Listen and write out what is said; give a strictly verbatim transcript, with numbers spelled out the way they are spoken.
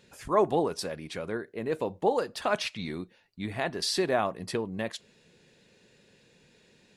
throw bullets at each other, and if a bullet touched you, you had to sit out until next